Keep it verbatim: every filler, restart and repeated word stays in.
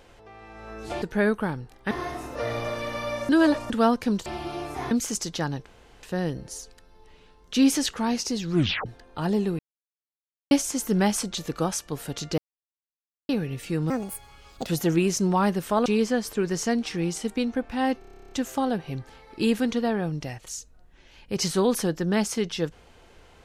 The programme. Hello and welcome to I'm Sister Janet Ferns. Jesus Christ is risen. Alleluia. This is the message of the gospel for today. Here in a few months. It was the reason why the followers of Jesus through the centuries have been prepared to follow him, even to their own deaths. It is also the message of